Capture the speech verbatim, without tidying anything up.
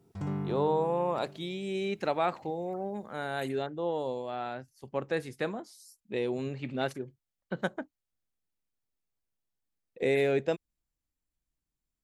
Yo aquí trabajo ah, ayudando a soporte de sistemas de un gimnasio. Eh, ahorita